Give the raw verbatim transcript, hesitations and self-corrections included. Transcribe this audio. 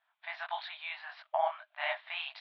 visible to users on their feed.